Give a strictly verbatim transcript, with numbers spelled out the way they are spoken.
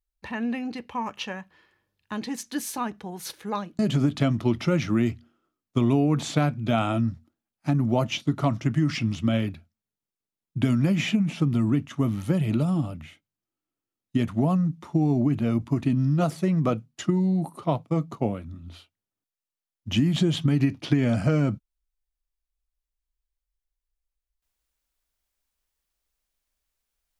pending departure, and his disciples' flight. Near to the temple treasury, the Lord sat down and watched the contributions made. Donations from the rich were very large, yet one poor widow put in nothing but two copper coins. Jesus made it clear her